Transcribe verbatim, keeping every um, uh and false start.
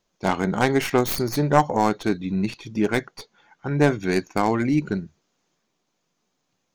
Darin eingeschlossen sind auch Orte, die nicht direkt an der Wethau liegen.